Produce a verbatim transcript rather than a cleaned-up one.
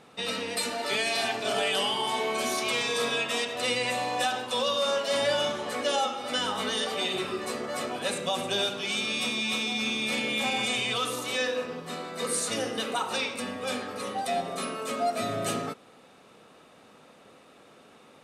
Paris.